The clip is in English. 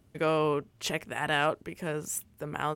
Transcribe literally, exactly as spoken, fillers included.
go check that out because the mouth